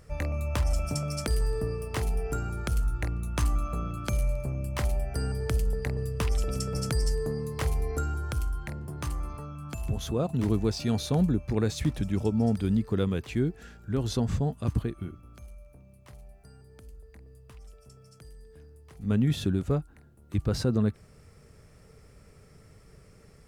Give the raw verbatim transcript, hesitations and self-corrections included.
Bonsoir, nous revoici ensemble pour la suite du roman de Nicolas Mathieu, Leurs enfants après eux. Manu se leva et passa dans la...